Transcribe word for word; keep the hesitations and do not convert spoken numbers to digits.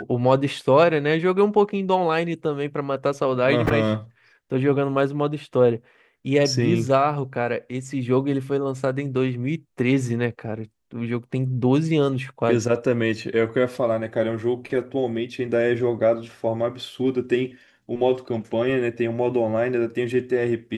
o modo história, né? Joguei um pouquinho do online também pra matar a saudade, mas Aham, tô jogando mais o modo história. E é sim. bizarro, cara. Esse jogo ele foi lançado em dois mil e treze, né, cara? O jogo tem doze anos quase. Exatamente, é o que eu ia falar, né, cara? É um jogo que atualmente ainda é jogado de forma absurda. Tem o modo campanha, né? Tem o modo online, ainda tem o G T R P.